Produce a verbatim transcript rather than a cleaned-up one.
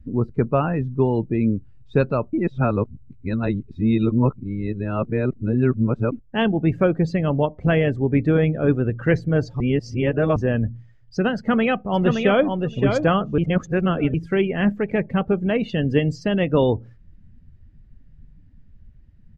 with Kabai's goal being set up and we'll be focusing on what players will be doing over the Christmas season. So that's coming up on the coming show. On the show, we start with the three Africa Cup of Nations in Senegal.